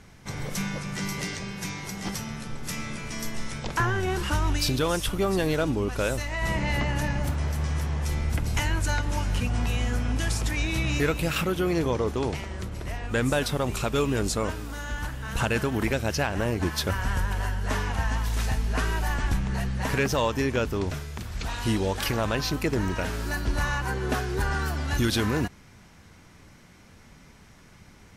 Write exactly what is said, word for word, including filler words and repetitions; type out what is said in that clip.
진정한 초경량이란 뭘까요? 이렇게 하루 종일 걸어도 맨발처럼 가벼우면서 발에도 무리가 가지 않아야겠죠. 그래서 어딜 가도 이 워킹화만 신게 됩니다. 요즘은